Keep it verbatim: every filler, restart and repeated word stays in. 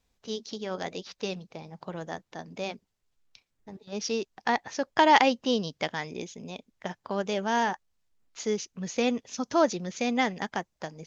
ティー 企業ができてみたいな頃だったんで、なんでしあそこから アイティー に行った感じですね。学校では通無線そ当時無線 ラン なかったんです